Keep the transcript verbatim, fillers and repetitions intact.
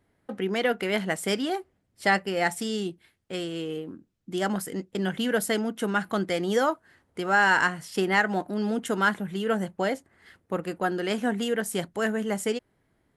primero que veas la serie, ya que así, eh, digamos, en, en los libros hay mucho más contenido, te va a llenar mo- un mucho más los libros después, porque cuando lees los libros y después ves la serie,